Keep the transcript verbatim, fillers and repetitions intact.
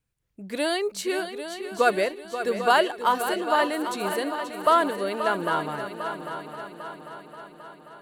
گرٛٲنۍ چھِ گۄبٮ۪ر تہٕ بل آسن والٮ۪ن چیٖزن پانہٕ وٲنۍ لمناوان۔